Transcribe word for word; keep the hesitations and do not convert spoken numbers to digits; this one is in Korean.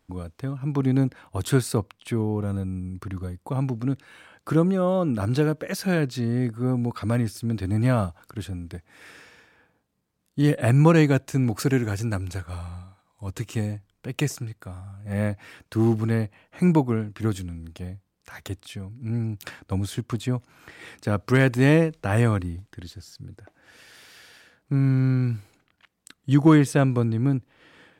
것 같아요. 한 부류는 어쩔 수 없죠라는 부류가 있고, 한 부분은 그러면 남자가 뺏어야지 그거 뭐 가만히 있으면 되느냐 그러셨는데, 이 앤머레이 같은 목소리를 가진 남자가 어떻게 뺏겠습니까? 예, 두 분의 행복을 빌어주는 게 다겠죠. 음, 너무 슬프죠. 자, 브래드의 다이어리 들으셨습니다. 음, 육오일삼 번님은